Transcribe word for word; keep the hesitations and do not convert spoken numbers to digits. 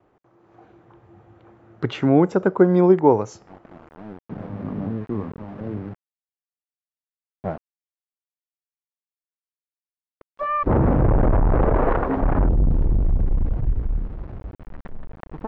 Почему у тебя такой милый голос?